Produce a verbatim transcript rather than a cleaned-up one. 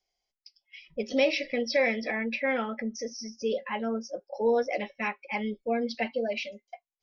Its major concerns are internal consistency, analysis of cause and effect, and informed speculation.